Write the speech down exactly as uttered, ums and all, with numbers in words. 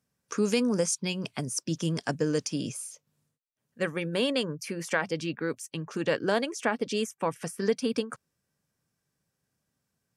proving listening and speaking abilities. The remaining two strategy groups included learning strategies for facilitating